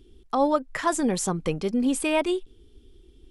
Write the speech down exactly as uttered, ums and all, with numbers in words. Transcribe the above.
Oh, a cousin or something, didn't he say, Eddie?